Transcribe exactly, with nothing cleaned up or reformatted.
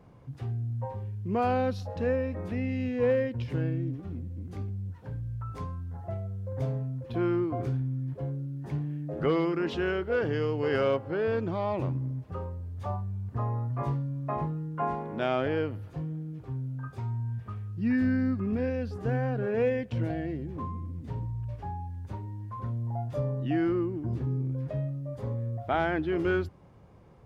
Must take the A train to go to Sugar Hill way up in Harlem. Now if you miss that A train, you find you missed